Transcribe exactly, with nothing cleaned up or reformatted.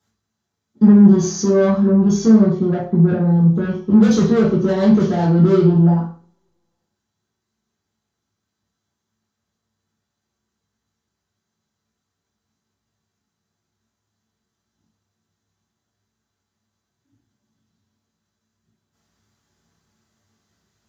Lunghissimo, lunghissimo in fila sicuramente. Invece tu effettivamente te la godevi là.